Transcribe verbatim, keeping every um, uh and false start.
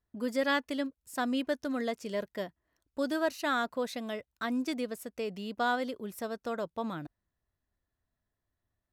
ഗുജറാത്തിലും സമീപത്തുമുള്ള ചിലർക്ക്, പുതുവർഷ ആഘോഷങ്ങൾ അഞ്ച് ദിവസത്തെ ദീപാവലി ഉത്സവത്തോടൊപ്പമാണ്.